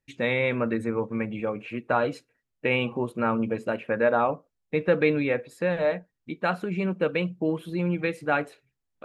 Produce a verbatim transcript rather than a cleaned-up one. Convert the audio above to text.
sistema, desenvolvimento de jogos digitais, tem curso na Universidade Federal, tem também no I F C E, e está surgindo também cursos em universidades